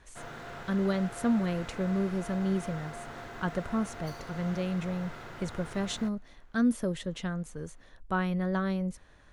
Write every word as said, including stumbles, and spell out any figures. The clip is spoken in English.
and went some way to remove his uneasiness at the prospect of endangering his professional and social chances by an alliance